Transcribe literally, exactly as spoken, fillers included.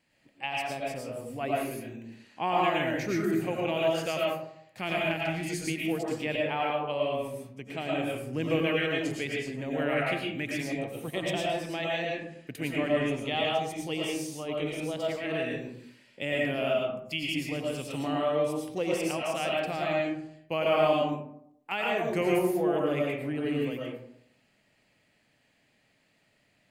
aspects of life and honor and truth and hope and all that stuff kind of have to use the Speed Force to get it out of the kind of limbo they're in, which is basically nowhere. I keep mixing up the franchises in my head between Guardians of the Galaxy's place, like in a Celestial and, and uh, D C's Legends of Tomorrow's place outside of time. But um, I don't go for like really like